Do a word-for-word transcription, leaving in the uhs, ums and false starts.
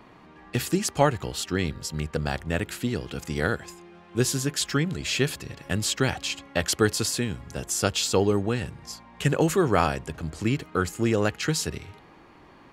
If these particle streams meet the magnetic field of the Earth, this is extremely shifted and stretched. Experts assume that such solar winds can override the complete earthly electricity.